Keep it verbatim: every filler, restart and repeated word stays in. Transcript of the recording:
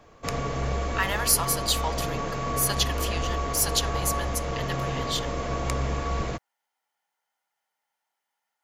I never saw such faltering, such confusion, such amazement and apprehension.